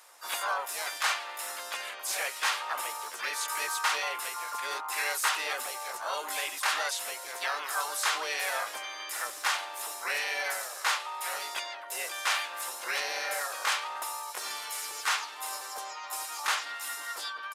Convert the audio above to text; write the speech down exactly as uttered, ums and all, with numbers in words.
Oh, yeah. Check it. I make a rich bitch big, make a good girl stare, make a old ladies blush, make a young hoe square. For real. Yeah, for real.